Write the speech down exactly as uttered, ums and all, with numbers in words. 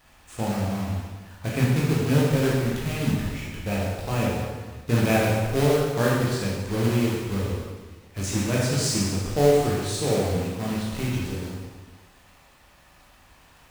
far on. I can think of no better companion picture to that of Pliable than that of poor, hard-to-say Brodie of Brode, as he lets us see the call for his soul in the honest pages of it.